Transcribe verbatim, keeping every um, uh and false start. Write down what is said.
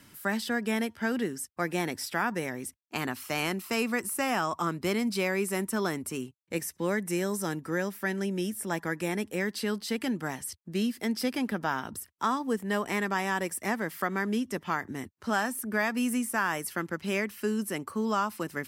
fresh organic produce, organic strawberries, and a fan-favorite sale on Ben and Jerry's and Talenti. Explore deals on grill-friendly meats like organic air-chilled chicken breast, beef and chicken kebabs, all with no antibiotics ever from our meat department. Plus, grab easy sides from prepared foods and cool off with refreshing